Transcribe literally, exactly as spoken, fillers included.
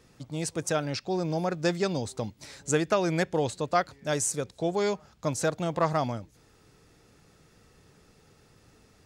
спеціальної школи номер дев'яносто. Завітали не просто так, а й з святковою концертною програмою.